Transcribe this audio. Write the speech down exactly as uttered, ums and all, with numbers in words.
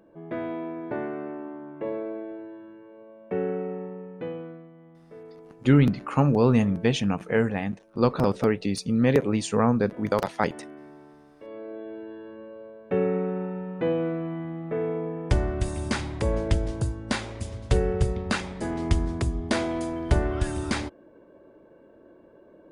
During the Cromwellian invasion of Ireland, local authorities immediately surrounded without a fight.